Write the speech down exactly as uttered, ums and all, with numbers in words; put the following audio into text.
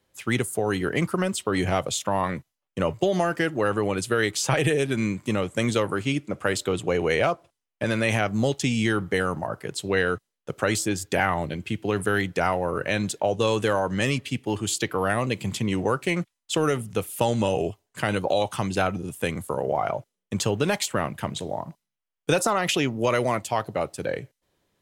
three to four year increments where you have a strong, you know, bull market where everyone is very excited and, you know, things overheat and the price goes way, way up. And then they have multi-year bear markets where the price is down and people are very dour. And although there are many people who stick around and continue working, sort of the FOMO kind of all comes out of the thing for a while until the next round comes along. But that's not actually what I want to talk about today.